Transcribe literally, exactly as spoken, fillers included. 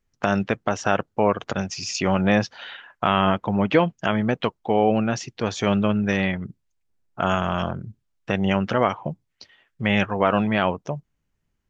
bastante pasar por transiciones ah, como yo. A mí me tocó una situación donde ah, tenía un trabajo, me robaron mi auto